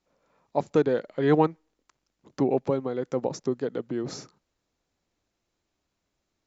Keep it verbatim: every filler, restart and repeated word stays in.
after that I didn't want to open my letterbox to get the bills